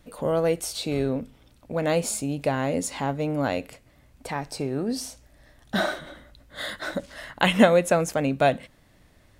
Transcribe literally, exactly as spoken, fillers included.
It correlates to when I see guys having like tattoos. I know it sounds funny, but